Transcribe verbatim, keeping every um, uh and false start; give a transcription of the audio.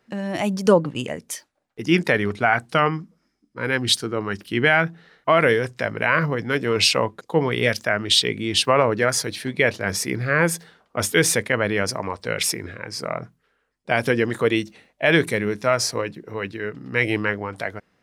egy Dogville-t. Egy interjút láttam, már nem is tudom, hogy kivel, arra jöttem rá, hogy nagyon sok komoly értelmiségi is valahogy az, hogy független színház, azt összekeveri az amatőr színházzal. Tehát, hogy amikor így előkerült az, hogy, hogy megint megmondták